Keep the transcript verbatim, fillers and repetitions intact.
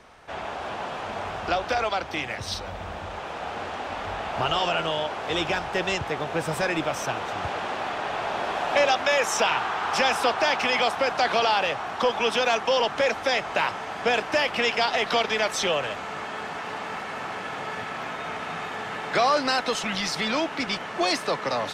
Lautaro Martinez. Manovrano elegantemente con questa serie di passaggi. E l'ha messa! Gesto tecnico spettacolare. Conclusione al volo perfetta per tecnica e coordinazione. Gol nato sugli sviluppi di questo cross.